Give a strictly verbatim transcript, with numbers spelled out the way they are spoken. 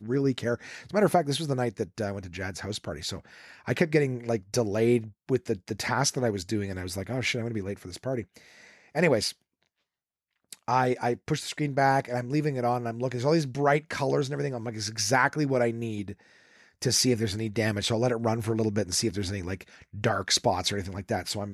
really care. As a matter of fact, this was the night that I uh, went to Jad's house party. So I kept getting like delayed with the, the task that I was doing. And I was like, oh shit, I'm going to be late for this party. Anyways, I, I push the screen back and I'm leaving it on. And I'm looking, there's all these bright colors and everything. I'm like, it's exactly what I need to see if there's any damage. So I'll let it run for a little bit and see if there's any like dark spots or anything like that. So I'm